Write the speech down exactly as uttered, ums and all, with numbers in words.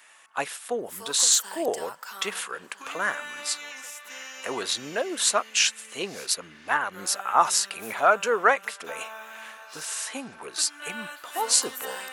I formed a score different plans. There was no such thing as a man's asking her directly. The thing was impossible.